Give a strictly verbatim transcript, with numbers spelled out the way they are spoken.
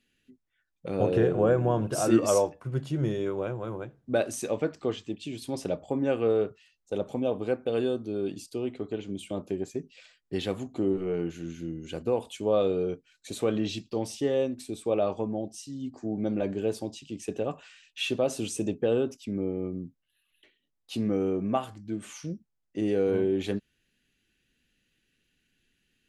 Ok, ouais, moi, un Euh, petit- al- c'est, alors plus petit, mais ouais, ouais, ouais. Bah, c'est, en fait, quand j'étais petit, justement, c'est la première, euh, c'est la première vraie période euh, historique auquel je me suis intéressé. Et j'avoue que euh, je, je- j'adore, tu vois, euh, que ce soit l'Égypte ancienne, que ce soit la Rome antique ou même la Grèce antique, et cetera. Je sais pas, c'est c'est des périodes qui me, qui me marquent de fou. Et Mm. euh, j'aime